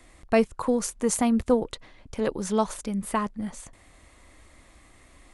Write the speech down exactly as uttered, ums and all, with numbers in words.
Both coursed the same thought till it was lost in sadness.